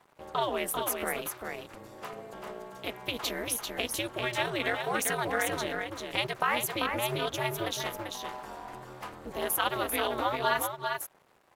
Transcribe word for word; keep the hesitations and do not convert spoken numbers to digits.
always looks great. It features a two point oh liter four-cylinder engine and a five-speed manual transmission. This automobile won't last